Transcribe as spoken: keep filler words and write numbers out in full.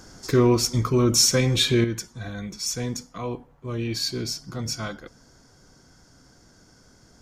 Schools include Saint Jude and Saint Aloysius Gonzaga.